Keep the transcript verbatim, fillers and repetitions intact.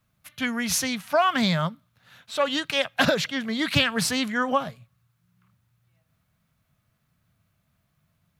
to receive from Him, so you can't, excuse me, you can't receive your way.